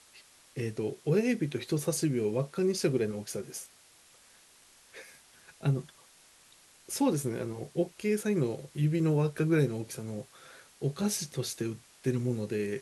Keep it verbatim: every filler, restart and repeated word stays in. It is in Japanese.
えっと、親指と人差し指を輪っかにしたぐらいの大きさです。あの、そうですね。あの、OK サインの指の輪っかぐらいの大きさのお菓子として売ってるもので、